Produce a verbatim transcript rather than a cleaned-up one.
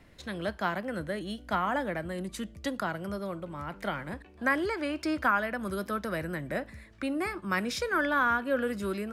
കഷ്ണങ്ങൾ കറങ്ങുന്നത് ഈ കാള കിടന്ന് ഇതിന് ചുറ്റും കറങ്ങുന്നത് കൊണ്ട് മാത്രമാണ്. നല്ല വെയിറ്റ് ഈ കാളയുടെ മുതുകത്തോട്ട് വരുന്നുണ്ട്. പിന്നെ മനുഷ്യനുള്ള ആകെയുള്ളൊരു ജോലി